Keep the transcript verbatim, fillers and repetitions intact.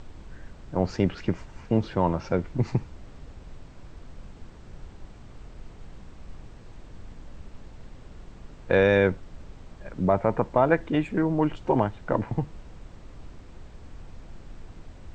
É um simples que funciona, sabe? É batata palha, queijo e o molho de tomate. Acabou.